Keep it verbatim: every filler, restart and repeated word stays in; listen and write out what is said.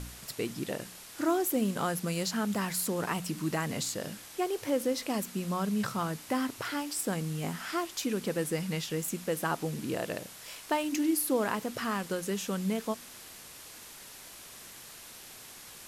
بگیره. راز این آزمایش هم در سرعتی بودنشه. یعنی پزشک از بیمار میخواد در پنج ثانیه هر چی رو که به ذهنش رسید به زبون بیاره و اینجوری سرعت پردازش و نقا